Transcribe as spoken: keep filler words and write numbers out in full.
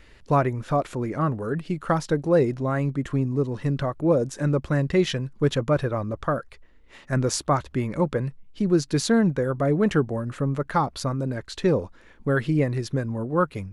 Plodding thoughtfully onward, he crossed a glade lying between Little Hintock Woods and the plantation which abutted on the park, and the spot being open, he was discerned there by Winterbourne from the copse on the next hill, where he and his men were working.